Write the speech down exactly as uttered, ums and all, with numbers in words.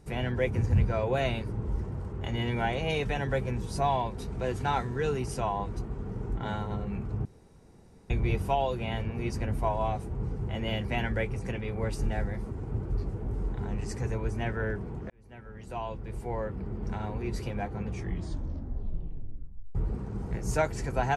phantom braking is going to go away. And then they're like, hey, phantom braking is solved. But it's not really solved. Um, it could be a fall again, leaf's going to fall off. And then phantom brake is going to be worse than ever. Uh, just because it was never it was never resolved before uh, leaves came back on the trees. It sucks because I had